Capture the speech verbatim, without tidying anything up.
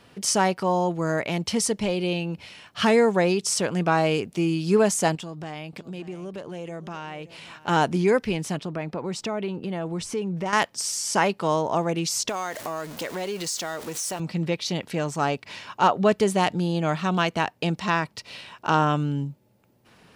cycle. We're anticipating higher rates, certainly by the U S Central Bank, maybe a little bit later by uh, the European Central Bank. But we're starting, you know, we're seeing that cycle already start or get ready to start with some conviction, it feels like. Uh, what does that mean, or how might that impact um,